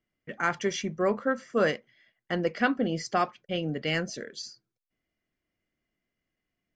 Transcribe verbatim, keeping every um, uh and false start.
after she broke her foot and the company stopped paying the dancers.